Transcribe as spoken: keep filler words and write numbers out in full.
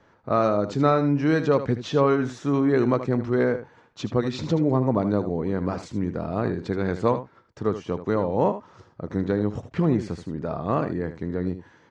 아, 지난주에 저 배치열수의 음악 캠프에 집하기 신청곡 한 거 맞냐고. 예, 맞습니다. 예, 제가 해서 들어주셨고요. 아, 굉장히 혹평이 있었습니다. 예, 굉장히